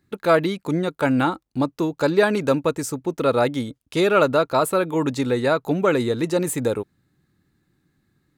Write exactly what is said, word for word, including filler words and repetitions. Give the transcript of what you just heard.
ಆರ್ಕಾಡಿ ಕುಂಞಕಣ್ಣ ಮತ್ತು ಕಲ್ಯಾಣಿ ದಂಪತಿ ಸುಪುತ್ರರಾಗಿ ಕೇರಳದ ಕಾಸರಗೋಡು ಜಿಲ್ಲೆಯ ಕುಂಬಳೆಯಲ್ಲಿ ಜನಿಸಿದರು.